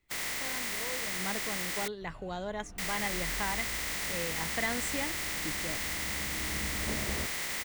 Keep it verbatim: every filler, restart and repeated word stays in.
El marco en el cual las jugadoras van a viajar eh, a Francia y que